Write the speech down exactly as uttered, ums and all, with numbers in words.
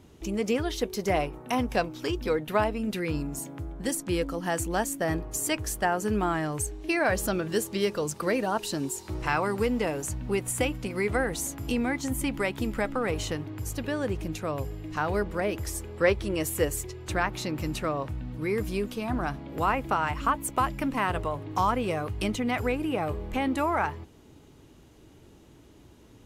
In the dealership today and complete your driving dreams. This vehicle has less than six thousand miles. Here are some of this vehicle's great options: power windows with safety reverse, emergency braking preparation, stability control, power brakes, braking assist, traction control, rear view camera, Wi-Fi hotspot compatible, audio, internet radio, Pandora.